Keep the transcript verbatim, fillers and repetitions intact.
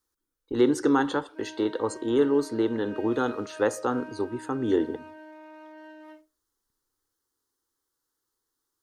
Die Lebensgemeinschaft besteht aus ehelos lebenden Brüdern und Schwestern sowie Familien.